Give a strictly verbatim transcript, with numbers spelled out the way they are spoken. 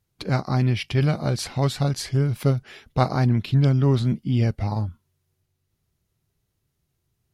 er eine Stelle als Haushaltshilfe bei einem kinderlosen Ehepaar.